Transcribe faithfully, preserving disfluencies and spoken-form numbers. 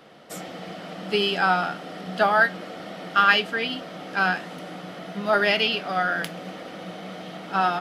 The uh, dark ivory uh, Moretti or uh,